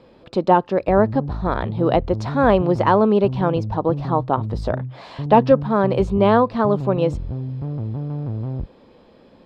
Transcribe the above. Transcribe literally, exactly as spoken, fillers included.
to Doctor Erica Pan, who at the time was Alameda County's public health officer. Doctor Pan is now California's